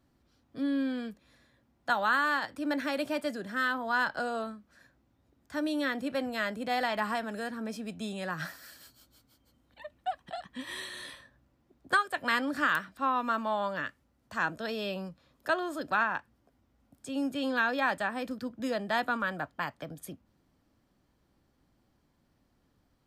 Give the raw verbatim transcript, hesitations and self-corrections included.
อืมแต่ว่าที่มันให้ได้แค่ เจ็ดจุดห้า เพราะว่าเออถ้ามีงานที่เป็นงานที่ได้รายได้มันก็จะทำให้ชีวิตดีไงล่ะ นอกจากนั้นค่ะพอมามองอ่ะถามตัวเองก็รู้สึกว่าจริงๆแล้วอยากจะให้ทุกๆเดือนได้ประมาณแบบแปดเต็มสิบ